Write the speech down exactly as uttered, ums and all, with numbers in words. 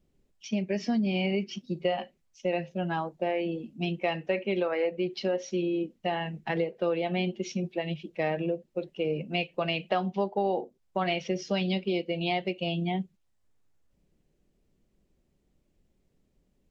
Siempre soñé de chiquita ser astronauta y me encanta que lo hayas dicho así tan aleatoriamente, sin planificarlo, porque me conecta un poco con ese sueño que yo tenía de pequeña.